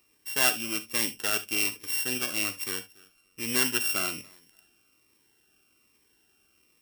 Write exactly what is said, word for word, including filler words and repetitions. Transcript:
thought you would think God gave a single answer. Remember, sons,